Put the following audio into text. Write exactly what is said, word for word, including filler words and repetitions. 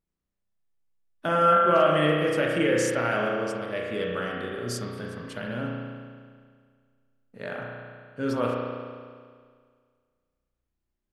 Uh, well, I mean, it's IKEA style. It wasn't like IKEA branded. It was something from China. Yeah, it was a lot.